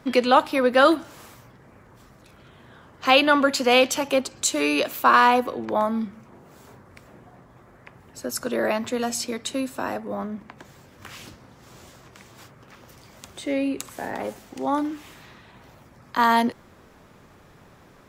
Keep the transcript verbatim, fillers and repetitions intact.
Good luck, here we go. High number today, ticket two five one. So let's go to your entry list here, two five one. two five one. And